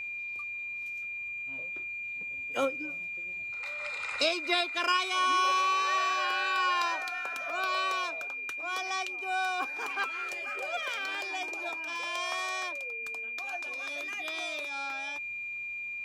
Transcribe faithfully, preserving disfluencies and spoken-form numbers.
Oh, A J Karaya! Wow! Walang joke! Walang joke ka!